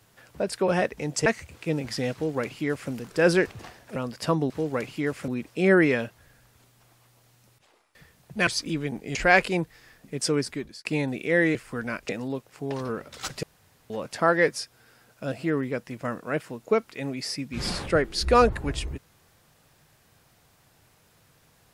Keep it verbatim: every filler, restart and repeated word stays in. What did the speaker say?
Let's go ahead and take an example right here from the desert, around the tumblepool, right here from the weed area. Now, even in tracking, it's always good to scan the area if we're not going to look for particular targets. Uh, here we got the varmint rifle equipped, and we see the striped skunk, which